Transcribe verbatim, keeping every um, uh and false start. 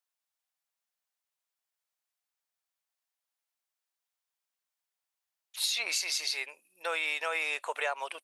Sì, sì, sì, sì, noi noi copriamo tut